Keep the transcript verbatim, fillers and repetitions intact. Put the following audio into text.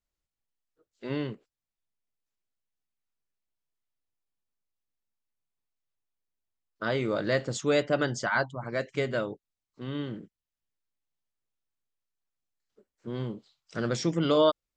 امم ايوه، لا تسوية ثماني ساعات وحاجات كده و... امم امم انا بشوف اللي هو